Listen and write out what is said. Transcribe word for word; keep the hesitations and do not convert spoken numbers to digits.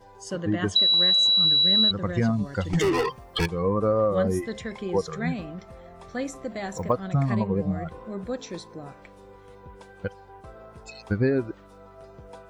So the basket rests on the rim of the reservoir to drain. Once the turkey is drained, place the basket on a cutting board or butcher's block.